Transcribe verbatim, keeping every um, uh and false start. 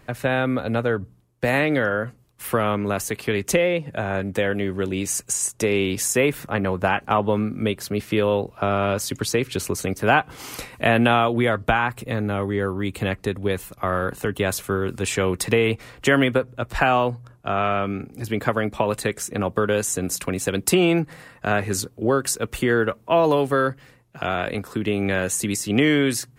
F M, another banger from La Sécurité, uh, their new release, Stay Safe. I know that album makes me feel uh, super safe just listening to that. And uh, we are back, and uh, we are reconnected with our third guest for the show today. Jeremy Appel um, has been covering politics in Alberta since twenty seventeen. Uh, his works appeared all over, uh, including uh, C B C News,